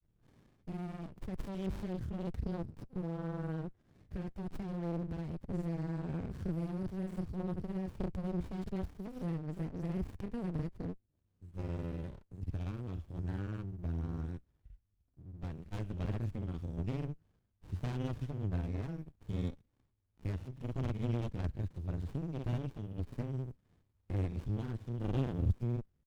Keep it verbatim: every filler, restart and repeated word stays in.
שהצעירים צריכים לקנות, או הפרטות שלהם בבית, זה החוויות והזיכרונות והסיפורים שיש לחזור להם, וזה ההפקד הזה בעצם. ושאלה האחרונה, נקרא לזה בלקסים האחרונים, שפעם לא חושב לנו בעיה, כי אנשים לא יכולים להגיע לראות להקסט, אבל אנשים נראה לי שהם רוצים לשמוע שום דבר, הם רוצים